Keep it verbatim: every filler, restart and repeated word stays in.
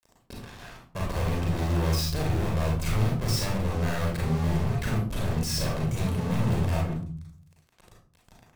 According to the U S study, about three percent of American low-income parents seven, eight, nine have